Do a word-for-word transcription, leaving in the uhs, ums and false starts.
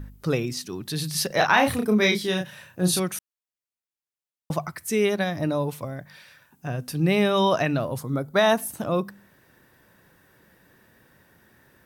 plays doet. Dus het is eigenlijk een beetje een soort over acteren en over uh, toneel en over Macbeth ook.